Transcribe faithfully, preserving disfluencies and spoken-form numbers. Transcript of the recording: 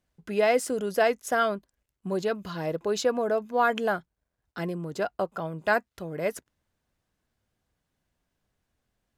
You. P. I. सुरू जायतसावन म्हजें भायर पयशे मोडप वाडलां आनी म्हज्या अकावंटांत थोडेच